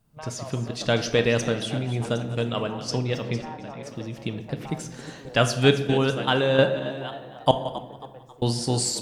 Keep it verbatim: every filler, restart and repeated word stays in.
dass die fünfundvierzig Tage später erst beim Streamingdienst landen können, aber Sony hat auf jeden Fall einen Exklusivdeal mit Netflix. Das wird wohl alle äh, auch so